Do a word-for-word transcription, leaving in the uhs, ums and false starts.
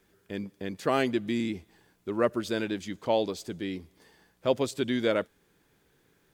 and, and trying to be the representatives you've called us to be. Help us to do that.